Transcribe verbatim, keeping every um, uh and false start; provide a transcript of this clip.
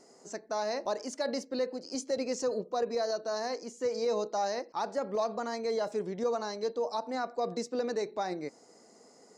सकता है और इसका डिस्प्ले कुछ इस तरीके से ऊपर भी आ जाता है। इससे ये होता है आप जब ब्लॉग बनाएंगे या फिर वीडियो बनाएंगे तो अपने आप को आप डिस्प्ले में देख पाएंगे।